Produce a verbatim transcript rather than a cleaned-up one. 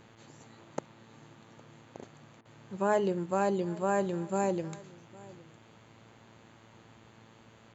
валим валим валим валим